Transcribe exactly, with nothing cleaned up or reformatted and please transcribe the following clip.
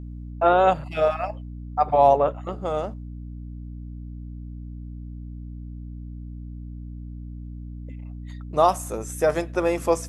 Aham. A bola. Aham. Nossa, se a gente também fosse